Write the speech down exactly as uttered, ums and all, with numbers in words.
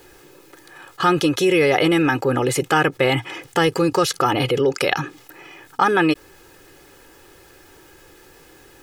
Hankin kirjoja enemmän kuin olisi tarpeen tai kuin koskaan ehdin lukea. Annani